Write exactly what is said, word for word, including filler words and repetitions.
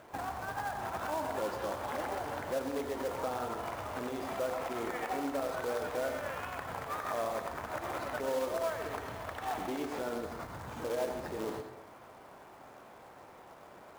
दोस्तों गर्मी के कप्तान अनीस भट्ट की उमदा स्क्वायर कट और स्कोर बीस रन बयासी से